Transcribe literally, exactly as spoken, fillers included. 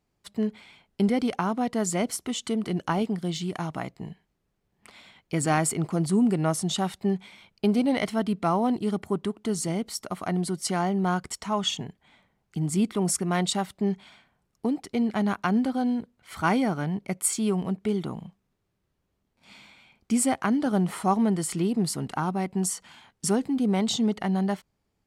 in der die Arbeiter selbstbestimmt in Eigenregie arbeiten. Er sah es in Konsumgenossenschaften, in denen etwa die Bauern ihre Produkte selbst auf einem sozialen Markt tauschen, in Siedlungsgemeinschaften und in einer anderen, freieren Erziehung und Bildung. Diese anderen Formen des Lebens und Arbeitens sollten die Menschen miteinander